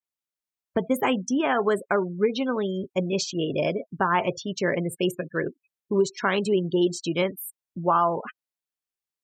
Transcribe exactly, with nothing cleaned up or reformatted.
But this idea was originally initiated by a teacher in this Facebook group who was trying to engage students while